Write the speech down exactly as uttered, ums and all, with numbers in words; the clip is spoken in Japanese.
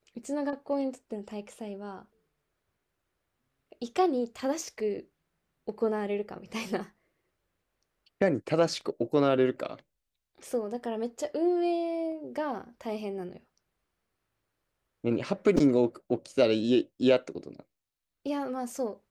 うちの学校にとっての体育祭はいかに正しく行われるかみたいな。いかに正しく行われるか。そうだからめっちゃ運営が大変なのよ。何ハプニング起きたら嫌ってことな。いやまあそう